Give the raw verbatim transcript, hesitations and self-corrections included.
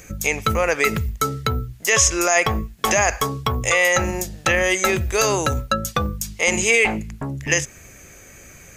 in front of it, just like that, and there you go. And here, let's